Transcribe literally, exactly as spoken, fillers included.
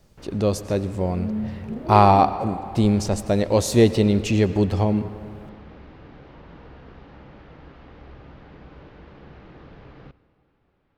dostať von a tým sa stane osvieteným, čiže Budhom.